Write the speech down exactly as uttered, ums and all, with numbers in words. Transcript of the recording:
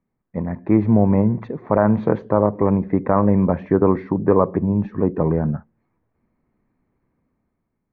En aquells moments, França estava planificant la invasió del sud de la península Italiana.